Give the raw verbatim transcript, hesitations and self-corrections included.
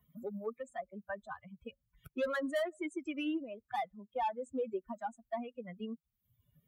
वो मोटरसाइकिल पर जा रहे थे। ये मंजर सीसीटीवी में कैद हो गया, जिसमें देखा जा सकता है कि नदीम